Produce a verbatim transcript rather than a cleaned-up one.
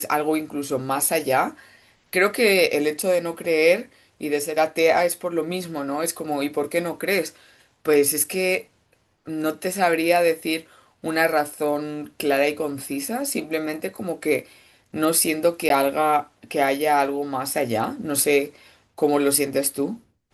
algo incluso más allá. Creo que el hecho de no creer y de ser atea es por lo mismo, ¿no? Es como, ¿y por qué no crees? Pues es que no te sabría decir una razón clara y concisa, simplemente como que no siento que haga, que haya algo más allá. No sé cómo lo sientes tú.